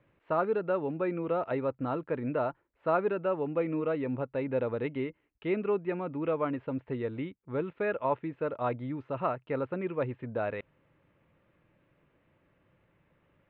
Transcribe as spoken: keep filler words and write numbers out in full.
ಸಾವಿರದ ಒಂಬೈನೂರ ಐವತ್ನಾಲ್ಕರಿಂದ ಸಾವಿರದ ಒಂಬೈನೂರ ಎಂಬತ್ತೈದರವರೆಗೆ ಕೇಂದ್ರೋದ್ಯಮ ದೂರವಾಣಿ ಸಂಸ್ಥೆಯಲ್ಲಿ ವೆಲ್ಫೇರ್ ಆಫೀಸರ್ ಆಗಿಯೂ ಸಹ ಕೆಲಸ ನಿರ್ವಹಿಸಿದ್ದಾರೆ.